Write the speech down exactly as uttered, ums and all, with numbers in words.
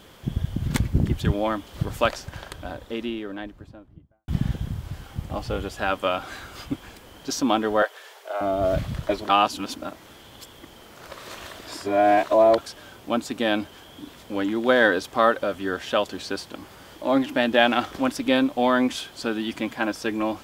Keeps you warm, reflects uh, eighty or ninety percent of the heat back. Also just have uh, just some underwear uh, as awesome. So once again, what you wear is part of your shelter system. Orange bandana, once again orange, so that you can kind of signal